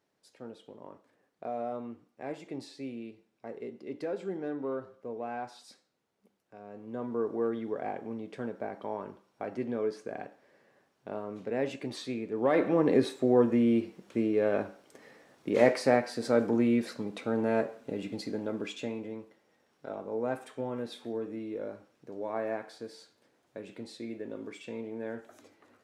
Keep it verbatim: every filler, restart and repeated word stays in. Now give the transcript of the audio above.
Let's turn this one on. Um, as you can see, I, it, it does remember the last uh, number where you were at when you turn it back on. I did notice that. Um, but as you can see, the right one is for the the uh, the x-axis, I believe. So let me turn that. As you can see, the numbers changing. Uh, the left one is for the uh, the y-axis. As you can see, the numbers changing there.